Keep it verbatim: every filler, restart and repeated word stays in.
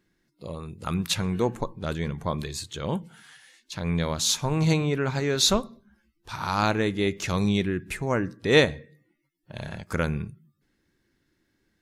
또 남창도 포, 나중에는 포함되어 있었죠. 장래와 성행위를 하여서 바알에게 경의를 표할 때 에, 그런